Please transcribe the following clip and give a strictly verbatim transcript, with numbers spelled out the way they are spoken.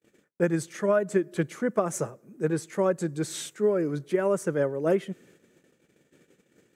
that has tried to, to trip us up, that has tried to destroy, it was jealous of our relationship,